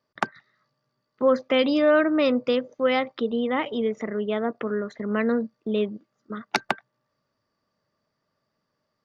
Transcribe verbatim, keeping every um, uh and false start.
Posteriormente fue adquirida y desarrollada por los hermanos Ledesma.